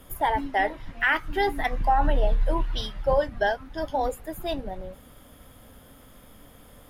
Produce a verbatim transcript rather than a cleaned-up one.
selected actress and comedian Whoopi Goldberg to host the ceremony.